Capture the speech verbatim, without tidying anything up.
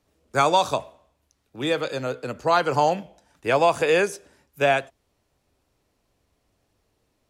The halacha, we have a, in, a, in a private home, the halacha is that